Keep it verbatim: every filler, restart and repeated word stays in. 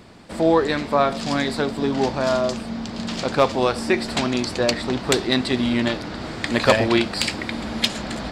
four M five twenties. Hopefully we'll have a couple of six twenties to actually put into the unit in a okay. couple weeks.